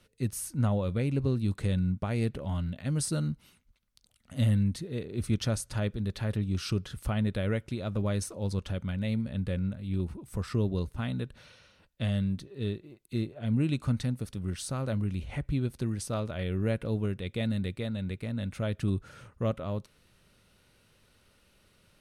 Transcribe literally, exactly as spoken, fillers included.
It's now available. You can buy it on Amazon. And if you just type in the title, you should find it directly. Otherwise, also type my name and then you for sure will find it. And uh, I'm really content with the result. I'm really happy with the result. I read over it again and again and again and try to rot out